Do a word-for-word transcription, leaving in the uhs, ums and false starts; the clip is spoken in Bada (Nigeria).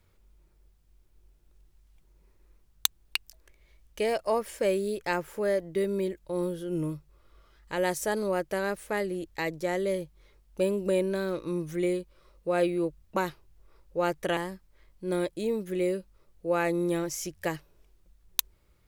Ke ofei afue deux mille onze nou, Alassane Ouattara fali adjale kpen-kpen na mvle wa yo kpa Ouattara na i mvle wa nya sika.